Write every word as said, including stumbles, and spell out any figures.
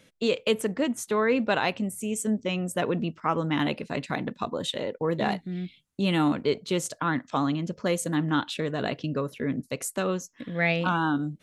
it, it's a good story, but I can see some things that would be problematic if I tried to publish it, or that, mm-hmm. you know, it just aren't falling into place. And I'm not sure that I can go through and fix those. Right. Um,